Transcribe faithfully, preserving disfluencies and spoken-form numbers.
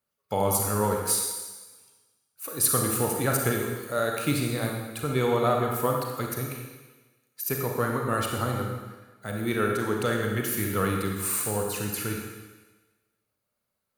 balls and heroics. It's going to be four. He has to play uh, Keating and Tunde Owolabi up front, I think. Stick up Brian Whitmarsh behind him, and you either do a diamond midfield or you do four three three.